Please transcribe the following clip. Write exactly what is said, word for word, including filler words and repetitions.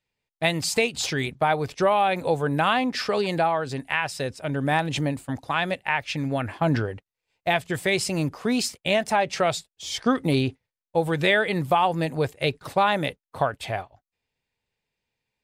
and State Street by withdrawing over nine trillion dollars in assets under management from Climate Action one hundred after facing increased antitrust scrutiny over their involvement with a climate cartel.